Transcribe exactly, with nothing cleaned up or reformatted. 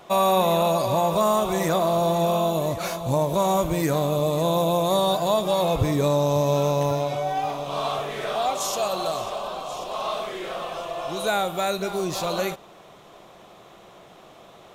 آقا بیا آقا بیا آقا بیا ماشاءالله. روز اول بگو انشالله